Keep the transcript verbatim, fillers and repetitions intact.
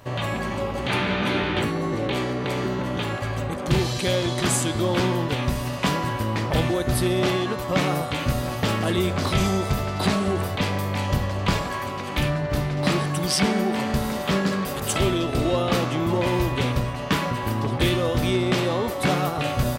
Et pour quelques secondes, emboîter le pas, allez cours, cours, cours toujours, être le roi du monde, pour des lauriers en tas.